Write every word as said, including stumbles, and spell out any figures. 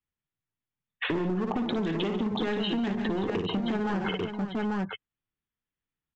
Le nouveau canton de Casinca-Fiumato est entièrement inclus.